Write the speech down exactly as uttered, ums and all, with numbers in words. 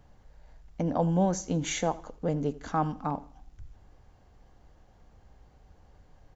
and almost in shock when they come out.